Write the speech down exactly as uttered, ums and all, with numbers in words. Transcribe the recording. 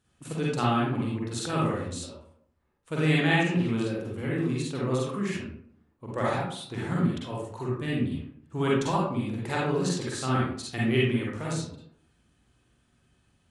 for the time when he would discover himself, for they imagined he was at the very least a Rosicrucian, or perhaps the hermit of Courbegne, who had taught me the cabalistic science and made me a present.